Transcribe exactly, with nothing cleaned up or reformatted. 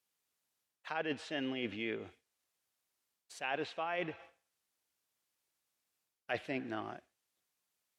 How did sin leave you? Satisfied? I think not.